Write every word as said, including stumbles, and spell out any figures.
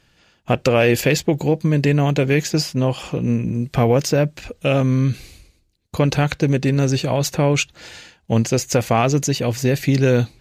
hat drei Facebook-Gruppen, in denen er unterwegs ist, noch ein paar WhatsApp-Kontakte, ähm, mit denen er sich austauscht. Und das zerfasert sich auf sehr viele